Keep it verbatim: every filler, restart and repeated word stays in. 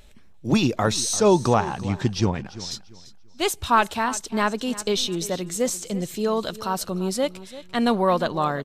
We are so glad you could join us. This podcast navigates issues that exist in the field of classical music and the world at large.